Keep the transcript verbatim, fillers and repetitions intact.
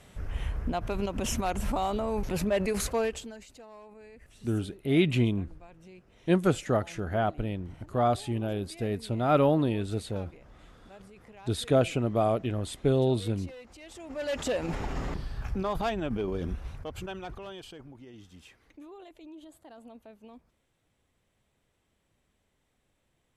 Na pewno bez smartfonów, bez mediów społecznościowych. There's aging infrastructure happening across the United States. So not only is this a discussion about, you know, spills and... Cieszył byle czym. No fajne były, bo przynajmniej na kolonie człowiek mógł jeździć. Było lepiej niż jest teraz na pewno.